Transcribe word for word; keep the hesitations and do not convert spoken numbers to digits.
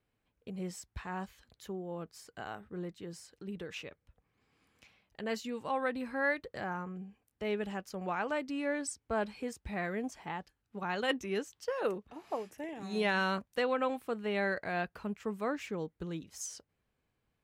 in his path towards uh, religious leadership. And as you've already heard, um, David had some wild ideas, but his parents had wild ideas too. Oh, damn. Yeah, they were known for their uh, controversial beliefs.